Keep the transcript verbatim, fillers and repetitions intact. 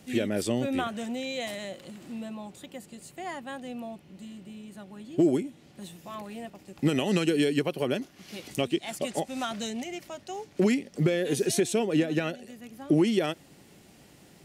Puis, puis Amazon. Tu peux puis... m'en donner, euh, me montrer qu'est-ce que tu fais avant de mon... des, des envoyer? Oui, oui. Je ne veux pas envoyer n'importe quoi. Non, non, il n'y a, a pas de problème. Okay. Okay. Est-ce que tu On... peux m'en donner des photos? Oui, bien, c'est ça. Il y a, il y a... Oui, il y a...